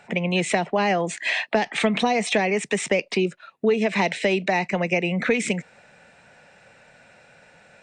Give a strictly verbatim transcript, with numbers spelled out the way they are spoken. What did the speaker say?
happening in New South Wales. But from Play Australia's perspective, we have had feedback and we're getting increasing